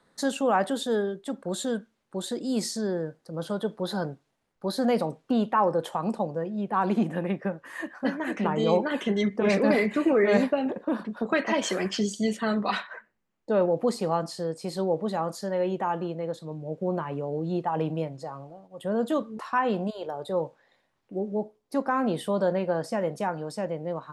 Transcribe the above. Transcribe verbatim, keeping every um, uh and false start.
吃出来就是就不是不是意式，怎么说就不是很不是那种地道的传统的意大利的那个那肯定那肯定不是，我感觉中国人一般不会太喜欢吃西餐吧。对，我不喜欢吃，其实我不想要吃那个意大利那个什么蘑菇奶油意大利面这样的，我觉得就太腻了。就我我就刚刚你说的那个下点酱油下点那个